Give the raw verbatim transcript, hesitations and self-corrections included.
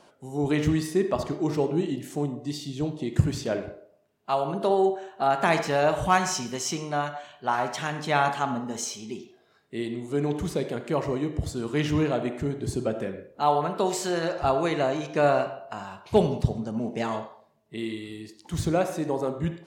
Vous vous réjouissez parce qu'aujourd'hui, ils font une décision qui est cruciale. 啊，我们都呃带着欢喜的心呢，来参加他们的洗礼。Et nous venons tous avec un cœur joyeux pour se réjouir avec eux de ce baptême. 啊，我们都是呃为了一个呃共同的目标。Et tout cela, c'est dans un but